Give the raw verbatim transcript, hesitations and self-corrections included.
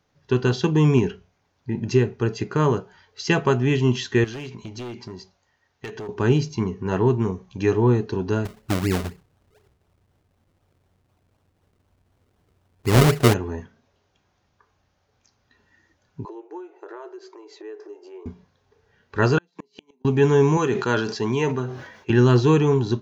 в тот особый мир, где протекала вся подвижническая жизнь и деятельность этого поистине народного героя труда и веры. Глава первая. Голубой, радостный, светлый день. Прозрачно-синей глубиной моря кажется небо, или лазориум